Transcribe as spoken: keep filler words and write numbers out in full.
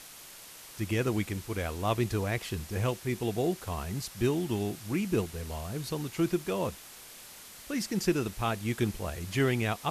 Together we can put our love into action to help people of all kinds build or rebuild their lives on the truth of God. Please consider the part you can play during our